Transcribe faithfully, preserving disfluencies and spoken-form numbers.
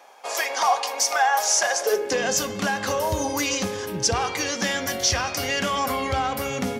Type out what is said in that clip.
Hawking's math says that there's a black hole we darker than the chocolate on a Robert